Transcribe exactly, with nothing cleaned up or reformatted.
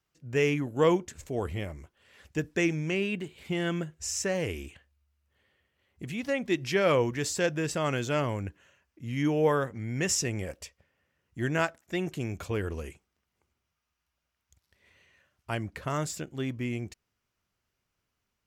they wrote for him, that they made him say. If you think that Joe just said this on his own, you're missing it. You're not thinking clearly. I'm constantly being